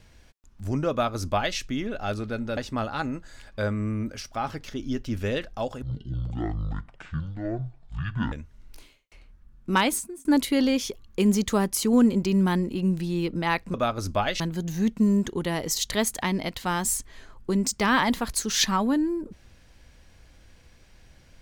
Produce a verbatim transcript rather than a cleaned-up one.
Wunderbares Beispiel, also dann gleich mal an. Ähm, Sprache kreiert die Welt auch im Umgang mit Kindern. Wie denn? Meistens natürlich in Situationen, in denen man irgendwie merkt, Wunderbares Beispiel. Man wird wütend oder es stresst einen etwas. Und da einfach zu schauen,